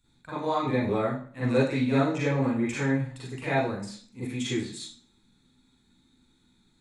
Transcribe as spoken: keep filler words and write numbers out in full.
Come along, Danglars, and let the young gentleman return to the Catalans, if he chooses.